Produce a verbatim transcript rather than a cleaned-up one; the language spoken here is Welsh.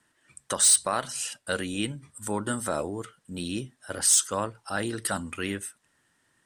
Dosbarth yr un fod yn fawr ni yr ysgol ail ganrif.